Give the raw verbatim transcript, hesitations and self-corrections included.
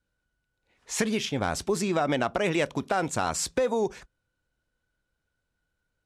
Srdečne vás pozývame na prehliadku tanca a spevu